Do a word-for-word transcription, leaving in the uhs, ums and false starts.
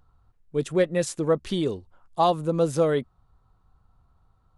which witnessed the repeal of the Missouri